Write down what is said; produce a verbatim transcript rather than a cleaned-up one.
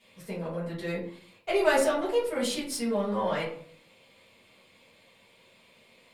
thing I wanted to do. Anyway, so I'm looking for a Shih Tzu online.